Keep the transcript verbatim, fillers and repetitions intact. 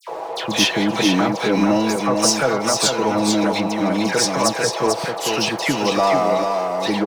per non passare una solo un momento, subjetivo la